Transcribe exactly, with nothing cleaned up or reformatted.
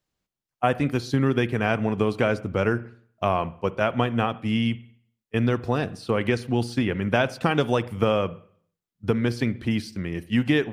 I think the sooner they can add one of those guys, the better. Um, but that might not be in their plans. So I guess we'll see. I mean, that's kind of like the the missing piece to me. If you get